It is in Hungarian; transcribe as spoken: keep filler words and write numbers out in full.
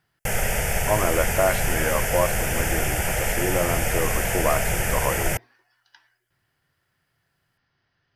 Amellett társnője a parton megőrülhet a félelemtől, hogy hová tűnt a hajó.